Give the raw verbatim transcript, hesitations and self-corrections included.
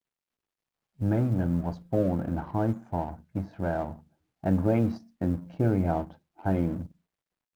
Maimon was born in Haifa, Israel, and raised in Kiryat Haim.